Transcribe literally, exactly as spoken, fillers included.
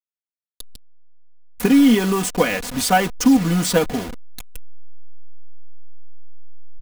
Three yellow squares beside two blue circles.